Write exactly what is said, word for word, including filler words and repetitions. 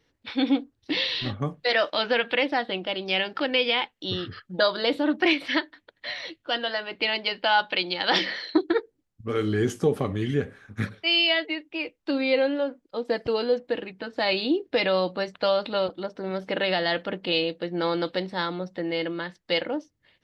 Ajá. Pero, oh sorpresa, se encariñaron con ella y doble sorpresa, cuando la metieron ya estaba preñada. Listo, familia. Sí, así es que tuvieron los, o sea, tuvo los perritos ahí, pero pues todos lo- los tuvimos que regalar porque pues no, no pensábamos tener más perros.